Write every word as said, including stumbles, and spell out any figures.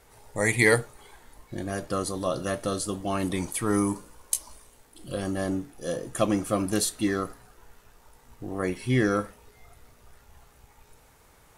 right here, and that does a lot. That does the winding through, and then uh, coming from this gear right here,